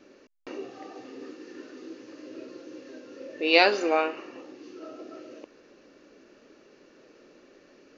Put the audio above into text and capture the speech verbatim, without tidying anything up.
я зла